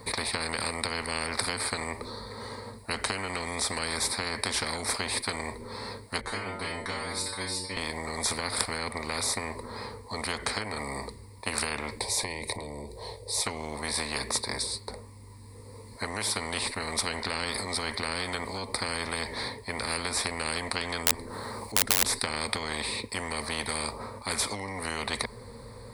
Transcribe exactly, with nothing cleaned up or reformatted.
endlich eine andere Wahl treffen. Wir können uns majestätisch aufrichten, wir können den Geist Christi in uns wach werden lassen und wir können die Welt segnen, so wie sie jetzt ist. Wir müssen nicht mehr unsere, unsere kleinen Urteile in alles hineinbringen und uns dadurch immer wieder als unwürdig